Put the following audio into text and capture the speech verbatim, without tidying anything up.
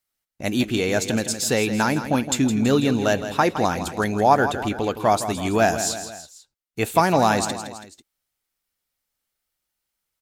And E P A estimates say nine point two million lead pipelines bring water to people across the U S If finalized,